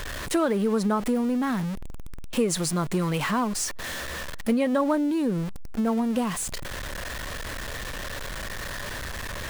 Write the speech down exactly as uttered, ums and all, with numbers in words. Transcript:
Surely he was not the only man. His was not the only house. And yet no one knew, no one guessed.